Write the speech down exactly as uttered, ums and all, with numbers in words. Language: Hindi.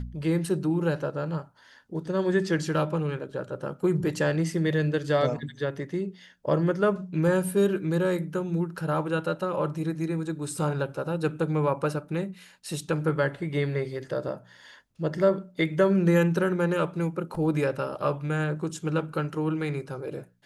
गेम से दूर रहता था ना, उतना मुझे चिड़चिड़ापन होने लग जाता था, कोई बेचैनी सी मेरे अंदर हाँ जागने लग जाती थी। और मतलब मैं फिर मेरा एकदम मूड खराब हो जाता था और धीरे धीरे मुझे गुस्सा आने लगता था, जब तक मैं वापस अपने सिस्टम पे बैठ के गेम नहीं खेलता था। मतलब एकदम नियंत्रण मैंने अपने ऊपर खो दिया था, अब मैं कुछ मतलब कंट्रोल में ही नहीं था मेरे।